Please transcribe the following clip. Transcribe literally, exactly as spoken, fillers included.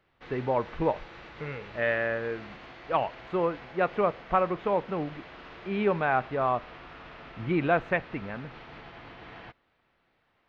förutsägbar plot. Mm. Eh, ja, så jag tror att paradoxalt nog, i och med att jag gillar settingen